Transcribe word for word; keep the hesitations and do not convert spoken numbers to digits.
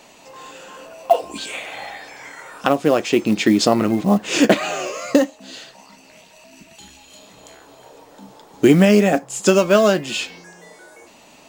Oh yeah. I don't feel like shaking trees, so I'm gonna move on. We made it to the village.